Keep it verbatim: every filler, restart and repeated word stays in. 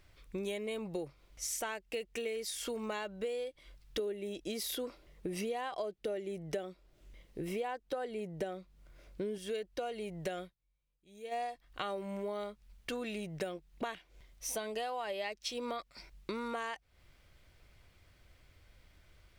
nyenembo, sakekle sumabe toli isu, via otolidan, via tolidan, nzue tolidan, ye amwa tulidan kpa, sange waya chima, mma